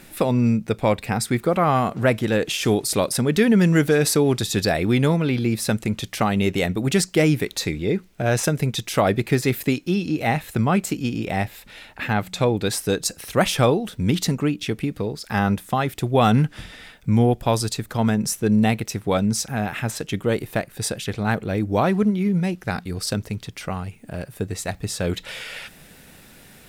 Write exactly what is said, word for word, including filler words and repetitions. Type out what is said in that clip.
on the podcast, we've got our regular short slots and we're doing them in reverse order today. We normally leave something to try near the end, but we just gave it to you, uh, something to try, because if the E E F, the mighty E E F, have told us that Threshold, meet and greet your pupils, and five to one, more positive comments than negative ones, uh, has such a great effect for such little outlay, why wouldn't you make that your something to try uh, for this episode?